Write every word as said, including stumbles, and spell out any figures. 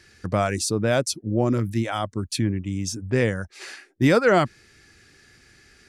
your body. So that's one of the opportunities there. The other opportunity